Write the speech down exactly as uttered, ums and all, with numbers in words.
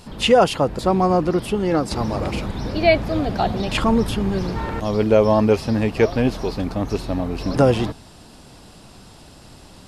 Չի աշխատում, սահմանադրությունը իրանց համար աշխատում։ Իրայցում նկատում եք։ Իշխանությունները։ Ավելի լավ Անդերսենի հեքիաթներից խոսենք, քան սահմանադրությունը։ Դաժի